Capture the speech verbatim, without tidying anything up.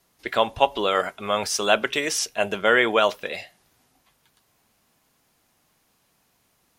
become popular among celebrities and the very wealthy.